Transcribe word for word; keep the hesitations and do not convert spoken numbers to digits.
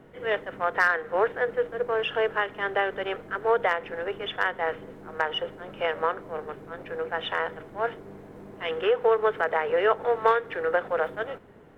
به ارتفاعات انفورس انتظار بارش‌های پراکنده رو داریم، اما در جنوب کشور در سیستان، بلوچستان، کرمان، هرمزستان، جنوب و شرق فارس، تنگه هرمز و دریای عمان، جنوب خراسان